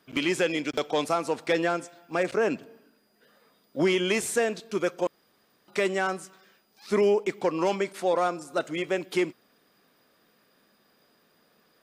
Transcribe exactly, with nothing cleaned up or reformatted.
be listening to the concerns of Kenyans. My friend, we listened to the Kenyans through economic forums that we even came